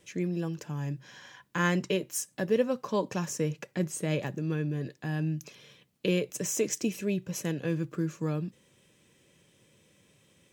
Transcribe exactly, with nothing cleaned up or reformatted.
extremely long time. And it's a bit of a cult classic, I'd say, at the moment. Um, it's a sixty-three percent overproof rum.